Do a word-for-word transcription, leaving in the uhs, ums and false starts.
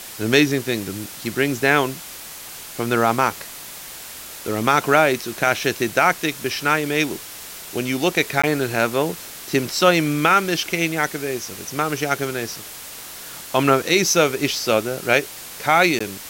An amazing thing that he brings down from the Ramak. The Ramak writes, "Ukashet didaktik b'shnayim elu." When you look at Cain and Hevel, timtzoi mamish Cain Yaakov Esav. It's mamish Yaakov and Esav. Omnav Esav ish sada, right? Cain